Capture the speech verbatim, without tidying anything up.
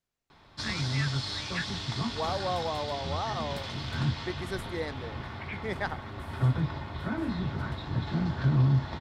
Wow, wow, wow, wow, wow. Vicky se extiende.